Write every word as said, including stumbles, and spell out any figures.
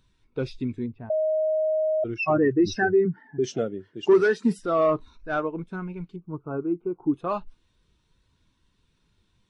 داشتیم تو این چند آره بشنویم بشنویم گذاشت نیست. در واقع میتونم بگم که یک مصاحبه‌ای که کوتاه